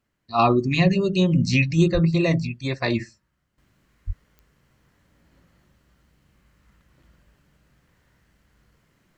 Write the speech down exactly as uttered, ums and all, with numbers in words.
आ, वो तुम्हें याद है वो गेम जी टी ए का भी खेला है, जी टी ए फाइव?